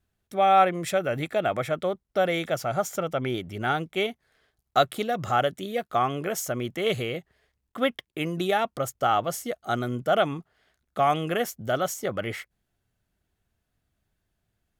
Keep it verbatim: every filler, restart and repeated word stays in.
चत्वारिंशदधिकनवशतोत्तरैकसहस्रतमे दिनाङ्के अखिलभारतीयकाङ्ग्रेस्समितेः क्विट् इण्डियाप्रस्तावस्य अनन्तरं काङ्ग्रेस्दलस्य वरिष्ठ